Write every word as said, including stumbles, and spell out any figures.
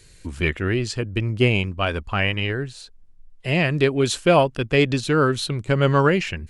Victories had been gained by the pioneers, and it was felt that they deserved some commemoration.